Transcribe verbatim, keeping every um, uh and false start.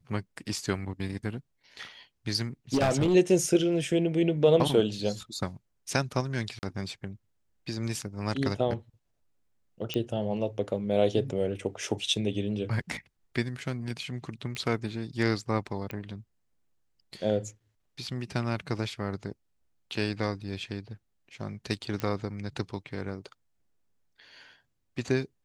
Bakmak istiyorum bu bilgileri. Bizim sen Ya sen milletin sırrını şuyunu buyunu bana mı tamam söyleyeceğim? sus ama. Sen tanımıyorsun ki zaten hiçbirini. Bizim liseden İyi arkadaşlarım. tamam. Okey tamam anlat bakalım merak ettim öyle çok şok içinde girince. Bak benim şu an iletişim kurduğum sadece Yağız'la Apo var öyle. Evet. Bizim bir tane arkadaş vardı. Ceyda diye şeydi. Şu an Tekirdağ'da mı ne tıp okuyor herhalde. Bir de